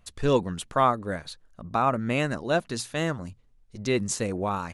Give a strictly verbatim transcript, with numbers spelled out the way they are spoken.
It's Pilgrim's Progress, about a man that left his family. It didn't say why.